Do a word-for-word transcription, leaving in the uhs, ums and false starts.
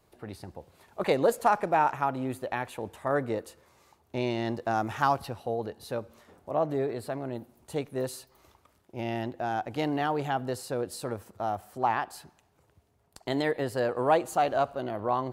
Pretty simple. Okay, let's talk about how to use the actual target and um, how to hold it. So what I'll do is I'm going to take this, and uh, again, now we have this so it's sort of uh, flat, and there is a right side up and a wrong